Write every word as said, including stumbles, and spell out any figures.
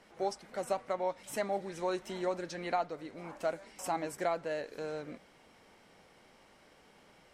postupka zapravo se mogu izvoditi i određeni radovi unutar same zgrade